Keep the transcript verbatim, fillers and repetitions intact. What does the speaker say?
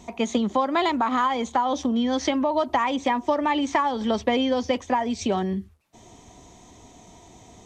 Que se informe a la Embajada de Estados Unidos en Bogotá y sean formalizados los pedidos de extradición.